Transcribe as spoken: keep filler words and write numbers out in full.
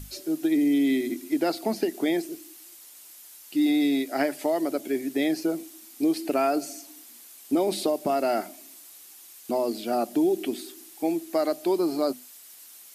e, e das consequências que a reforma da Previdência nos traz, não só para nós já adultos, como para todas as